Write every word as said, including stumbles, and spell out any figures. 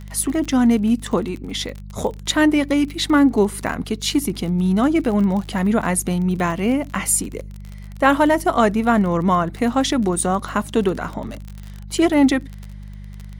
محصول جانبی تولید میشه. خب چند دقیقه پیش من گفتم که چیزی که مینای به اون محکمی رو از بین میبره اسیده. در حالت عادی و نرمال په‌اش بزاق هفت و دو دهمه. توی رنج